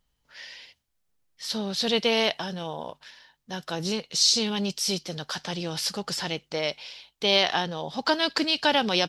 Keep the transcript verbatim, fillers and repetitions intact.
そう、それで、あの、なんかじ、神話についての語りをすごくされて、で、あの、他の国からもやっ